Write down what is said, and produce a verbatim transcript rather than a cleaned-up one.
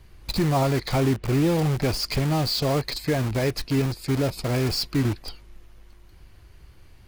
Die optimale Kalibrierung der Scanner sorgt für ein weitgehend fehlerfreies Bild.